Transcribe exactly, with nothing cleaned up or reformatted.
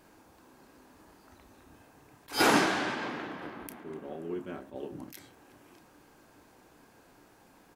Do it all the way back all at once.